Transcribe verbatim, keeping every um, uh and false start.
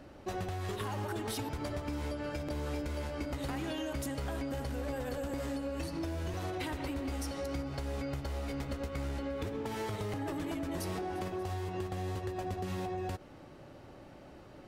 How could you? How you looked at other girls, happiness, loneliness.